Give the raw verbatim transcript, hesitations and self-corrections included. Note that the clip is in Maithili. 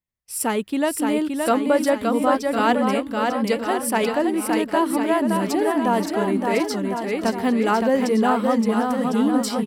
साइकिलक लेल कम बजट होबाक कारणे जखन साइकिल विक्रेता हमरा नजरअंदाज करैत अछि तखन लागल जेना हम मात्राहीन छी।